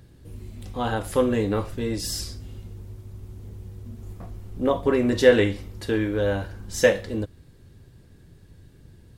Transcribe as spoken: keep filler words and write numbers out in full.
I have, funnily enough, is not putting the jelly to uh, set in the